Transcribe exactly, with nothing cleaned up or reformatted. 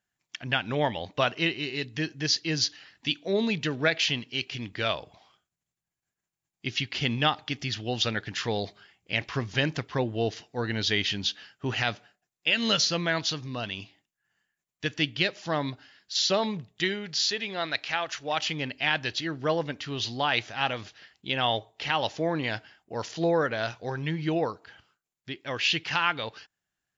not normal, but it, it, it this is the only direction it can go. If you cannot get these wolves under control and prevent the pro-wolf organizations who have endless amounts of money that they get from some dude sitting on the couch watching an ad that's irrelevant to his life out of, you know, California or Florida or New York or Chicago.